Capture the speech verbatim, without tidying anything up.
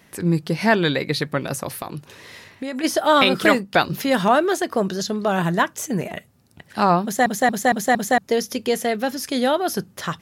mycket hellre lägger sig på den där soffan. Men jag blir så avundsjuk, för jag har en massa kompisar som bara har lagt sig ner. Ja. Och så här, och så här, och så här, och så här, och så här. Jag tycker jag så här, varför ska jag vara så tapp